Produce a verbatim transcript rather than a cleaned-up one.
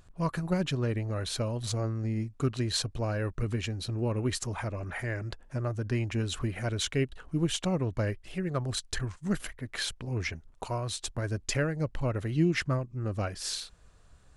While congratulating ourselves on the goodly supply of provisions and water we still had on hand, and on the dangers we had escaped, we were startled by hearing a most terrific explosion, caused by the tearing apart of a huge mountain of ice.